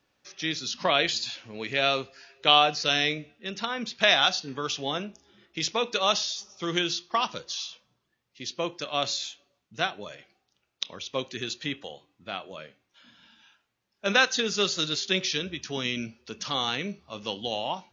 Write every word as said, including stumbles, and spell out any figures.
Jesus Christ, when we have God saying, in times past, in verse one, he spoke to us through his prophets. He spoke to us that way, or spoke to his people that way. And that tells us the distinction between the time of the law